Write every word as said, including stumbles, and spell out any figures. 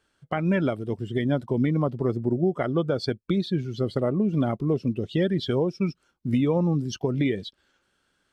Πανέλαβε το χριστουγεννιάτικο μήνυμα του Πρωθυπουργού, καλώντας επίσης τους Αυστραλούς να απλώσουν το χέρι σε όσους βιώνουν δυσκολίες.